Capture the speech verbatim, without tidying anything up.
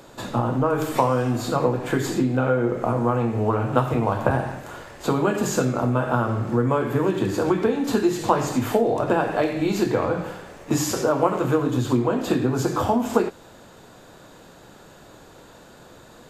Uh, no phones, no electricity, no uh, running water, nothing like that. So we went to some um, um, remote villages, and we've been to this place before. About eight years ago, this uh, one of the villages we went to, there was a conflict